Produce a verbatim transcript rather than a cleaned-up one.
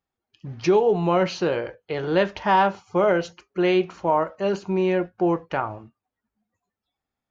Joe Mercer, a left-half, first played for Ellesmere Port Town.